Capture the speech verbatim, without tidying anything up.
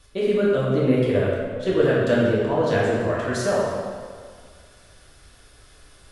If you would only make it up, she would have done the apologizing part herself.